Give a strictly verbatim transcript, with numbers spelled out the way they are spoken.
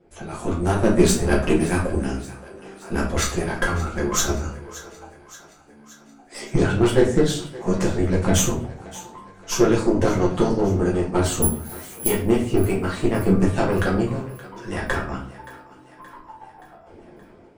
A la jornada desde la primera cuna a la postrera cama rebosada. Y las más veces, oh terrible caso, suele juntarlo todo un breve paso, y el necio que imagina que empezaba el camino le acaba.